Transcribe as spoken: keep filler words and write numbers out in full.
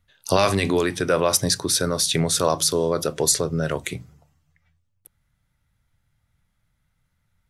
Hlavne kvôli teda vlastnej skúsenosti musel absolvovať za posledné roky.